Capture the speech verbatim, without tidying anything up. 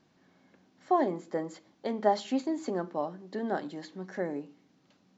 For instance industries in Singapore do not use mercury